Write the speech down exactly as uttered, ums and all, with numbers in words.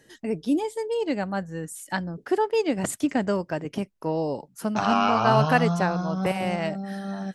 なんかギネスビールがまず、あの、黒ビールが好きかどうかで結構、その反応が分かれちゃうので、あ